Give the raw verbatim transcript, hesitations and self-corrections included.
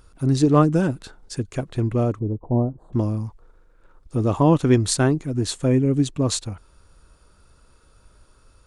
"And is it like that?" said Captain Blood with a quiet smile, though the heart of him sank at this failure of his bluster.